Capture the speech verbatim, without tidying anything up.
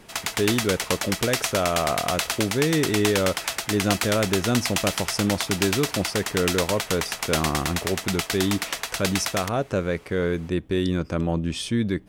Le pays doit être complexe à, à trouver et euh, les intérêts des uns ne sont pas forcément ceux des autres. On sait que l'Europe, c'est un, un groupe de pays très disparates avec euh, des pays notamment du Sud